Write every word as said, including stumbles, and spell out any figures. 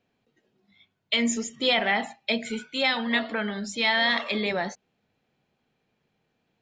En sus tierras existía una pronunciada elevación.